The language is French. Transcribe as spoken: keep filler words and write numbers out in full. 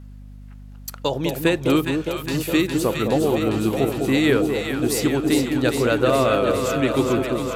Hormis le fait de kiffer tout simplement, de, de profiter, de siroter une pina colada euh, sous les cocotiers.